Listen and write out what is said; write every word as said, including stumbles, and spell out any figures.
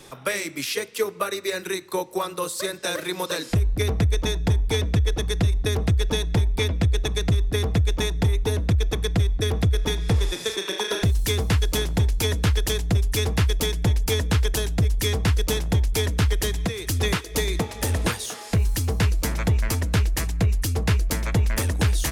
Baby, shake your body bien rico cuando sienta el ritmo del ticket, ticket, ticket, ticket, ticket, ticket, ticket, ticket, ticket,